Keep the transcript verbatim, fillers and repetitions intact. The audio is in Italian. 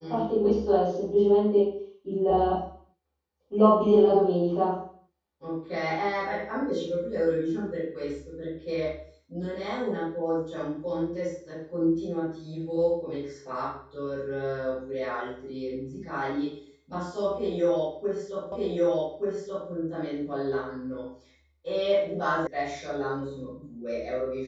A parte Mm, questo è semplicemente il l'hobby della domenica. ok, eh, beh, a me piace proprio l'Eurovision per questo, perché non è una cosa, cioè un contest continuativo come X Factor, eh, oppure altri musicali, ma so che io ho questo, che io ho questo appuntamento all'anno e di base trash all'anno sono due, Eurovision